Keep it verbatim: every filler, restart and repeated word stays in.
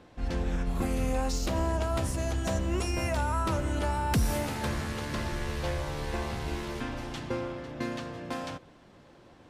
We are shadows in the neon light.